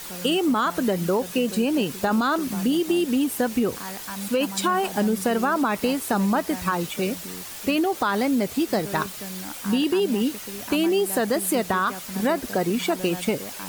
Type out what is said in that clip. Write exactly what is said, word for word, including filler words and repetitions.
એ માપદંડો કે જેને તમામ બીબીબી સભ્યો સ્વેચ્છાએ અનુસરવા માટે સંમત થાય છે તેનું પાલન નથી કરતા, બીબીબી તેની સદસ્યતા રદ કરી શકે છે.